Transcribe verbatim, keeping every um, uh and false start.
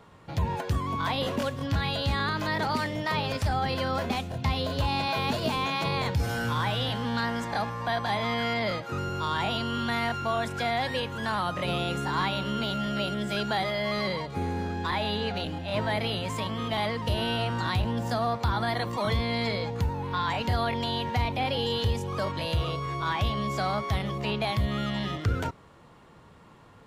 I put my armor on, I'll show you that I am. I'm unstoppable. I'm a poster with no brakes. I'm invincible. I win every single game. I'm so powerful. I don't need batteries to play. I'm so confident.